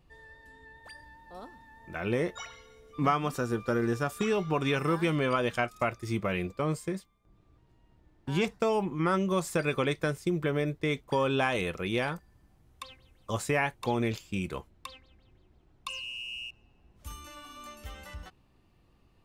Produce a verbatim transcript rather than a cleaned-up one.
Dale. Vamos a aceptar el desafío. Por diez rupias me va a dejar participar entonces. Y estos mangos se recolectan simplemente con la R, ¿ya? O sea, con el giro.